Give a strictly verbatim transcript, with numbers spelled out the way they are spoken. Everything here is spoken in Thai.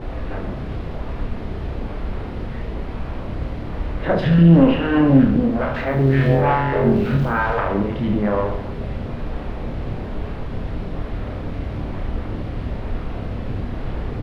ถ้าช่างช่างรักแท้ดีรักขึ้นมาไหลในทีเดียว